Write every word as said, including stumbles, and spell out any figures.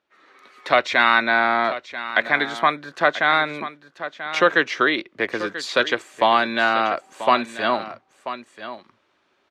touch on, uh, touch on I kind of just wanted to touch on, to touch on Trick or Treat because it's such a fun, uh, fun, fun film. Uh, fun film.